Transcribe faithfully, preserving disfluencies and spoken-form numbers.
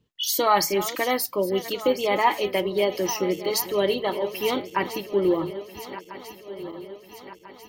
Zoaz euskarazko Wikipediara eta bilatu zure testuari dagokion artikulua.